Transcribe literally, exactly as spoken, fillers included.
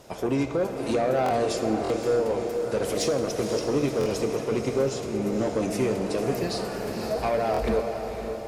Jurídico, y ahora es un tiempo de reflexión. Los tiempos jurídicos y los tiempos políticos no coinciden muchas veces. Ahora creo